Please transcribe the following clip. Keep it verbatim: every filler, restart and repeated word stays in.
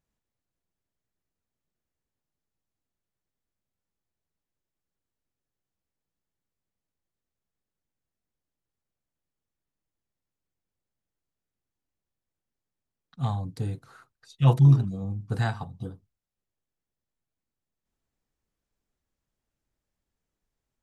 哦，对，校风可能不太好，对吧？